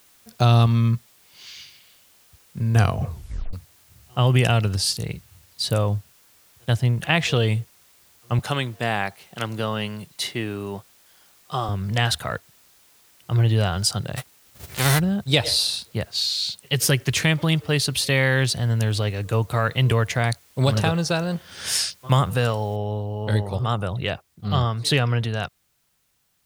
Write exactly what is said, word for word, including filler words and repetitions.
Um, no. I'll be out of the state, so nothing. Actually, I'm coming back, and I'm going to um, NASCAR. I'm going to do that on Sunday. You ever heard of that? Yes. Yes. It's like the trampoline place upstairs, and then there's like a go-kart indoor track. And what town is that in? Montville. Very cool. Montville, yeah. Mm. Um. So yeah, I'm going to do that.